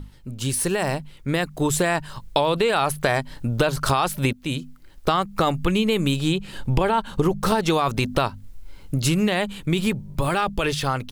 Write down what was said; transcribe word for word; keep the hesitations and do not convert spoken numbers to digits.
जिसलै में कुसै औह्दे आस्तै दरखास्त दित्ती तां कंपनी ने मिगी बड़ा रुक्खा जवाब दित्ता जि'न्नै मिगी बड़ा परेशान कीता।